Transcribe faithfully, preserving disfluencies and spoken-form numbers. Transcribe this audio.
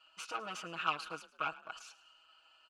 The stillness in the house was breathless.